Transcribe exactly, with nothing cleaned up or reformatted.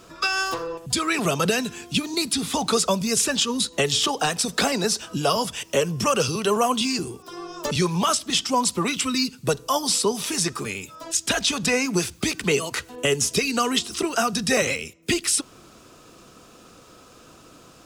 During Ramadan, you need to focus on the essentials and show acts of kindness, love, and brotherhood around you. You must be strong spiritually, but also physically. Start your day with Peak Milk and stay nourished throughout the day. Peak